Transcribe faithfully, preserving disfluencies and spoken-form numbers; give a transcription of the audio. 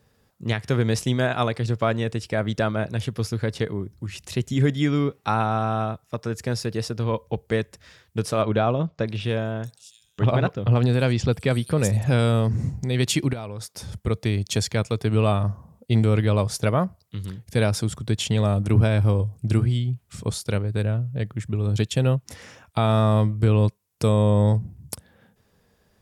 Nějak to vymyslíme, ale každopádně teďka vítáme naše posluchače u už třetího dílu a v atletickém světě se toho opět docela událo, takže pojďme na to. Hlavně teda výsledky a výkony. Uh, největší událost pro ty české atlety byla Indoor Gala Ostrava, mm-hmm. která se uskutečnila druhého druhého v Ostravě teda, jak už bylo řečeno. A bylo to